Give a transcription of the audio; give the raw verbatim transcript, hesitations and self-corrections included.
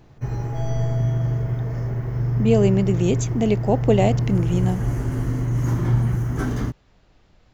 белый медведь далеко пуляет пингвина